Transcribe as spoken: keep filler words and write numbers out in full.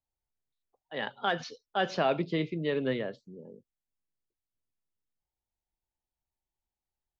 Yani aç aç abi, keyfin yerine gelsin yani.